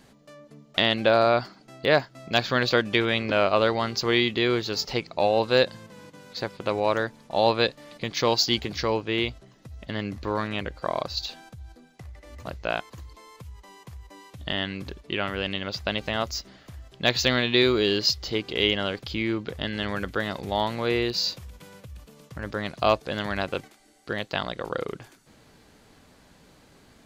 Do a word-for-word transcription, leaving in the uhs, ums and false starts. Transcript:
And uh, yeah, next we're gonna start doing the other one. So what you do is just take all of it, except for the water, all of it, Control C, Control V, and then bring it across, like that. And you don't really need to mess with anything else. Next thing we're gonna do is take a, another cube, and then we're gonna bring it long ways. We're gonna bring it up, and then we're gonna have to bring it down like a road.